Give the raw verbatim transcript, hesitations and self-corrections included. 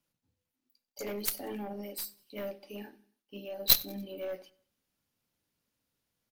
Telebistaren ordez iradokia gehiago zuen nire beti.